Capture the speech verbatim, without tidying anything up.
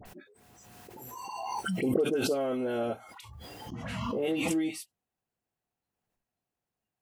You can put this on uh, any three